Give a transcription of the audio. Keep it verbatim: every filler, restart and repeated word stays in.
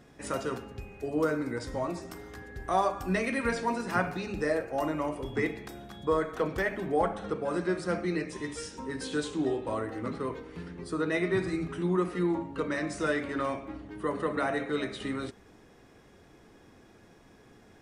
such an overwhelming response. Uh, negative responses have been there on and off a bit, but compared to what the positives have been, it's it's it's just too overpowering, you know. So so the negatives include a few comments like, you know, from from radical extremists.